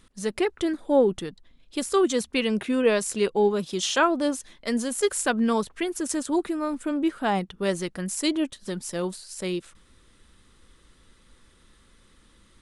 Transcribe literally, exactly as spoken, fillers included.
The captain halted. His soldiers peering curiously over his shoulders, and the six sub-North princesses looking on from behind, where they considered themselves safe.